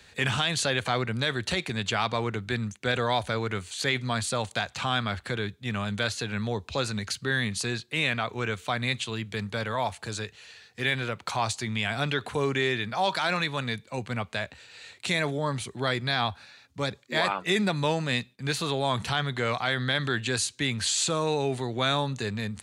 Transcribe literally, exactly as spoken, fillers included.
In hindsight, if I would have never taken the job, I would have been better off. I would have saved myself that time. I could have, you know, invested in more pleasant experiences, and I would have financially been better off because it, it ended up costing me. I underquoted and all. I don't even want to open up that can of worms right now. But wow. at, in the moment, and this was a long time ago, I remember just being so overwhelmed and, and